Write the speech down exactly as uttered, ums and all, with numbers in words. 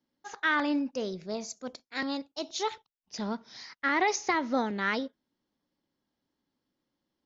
Adroddodd Alun Davies bod angen edrych eto ar y safonau